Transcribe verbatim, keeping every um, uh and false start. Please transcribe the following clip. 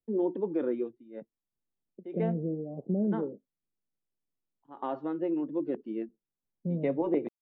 Notebook गिर रही होती है, ठीक है कहाँ से, है आसमान ना। से? हाँ, आसमान से एक नोटबुक गिरती है, ठीक है, हम्म। वो देख